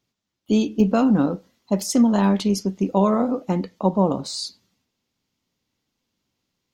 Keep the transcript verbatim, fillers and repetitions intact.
The Ibono have similarities with the Oro and Obolos.